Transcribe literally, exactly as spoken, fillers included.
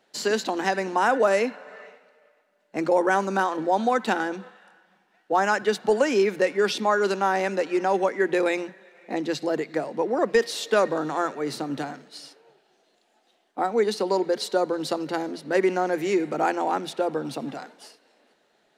insist on having my way and go around the mountain one more time, why not just believe that you're smarter than I am, that you know what you're doing, and just let it go? But we're a bit stubborn, aren't we, sometimes? Aren't we just a little bit stubborn sometimes? Maybe none of you, but I know I'm stubborn sometimes.